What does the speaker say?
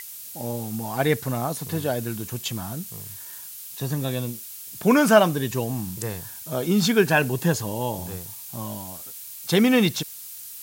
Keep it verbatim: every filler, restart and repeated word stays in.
어, 뭐 알이에프나 서태지 음. 아이들도 좋지만 음. 제 생각에는 보는 사람들이 좀 네. 어, 인식을 잘 못해서 네. 어, 재미는 있지